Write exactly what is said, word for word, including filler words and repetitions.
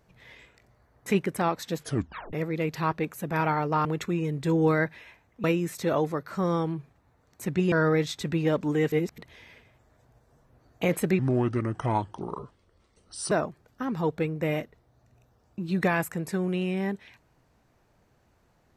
Tika Talks, just everyday topics about our life, which we endure, ways to overcome, to be encouraged, to be uplifted, and to be more than a conqueror. So I'm hoping that you guys can tune in.